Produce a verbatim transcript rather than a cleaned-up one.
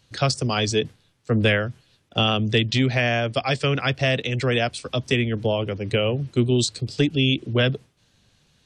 customize it from there. Um, they do have iPhone, iPad, Android apps for updating your blog on the go. Google's completely web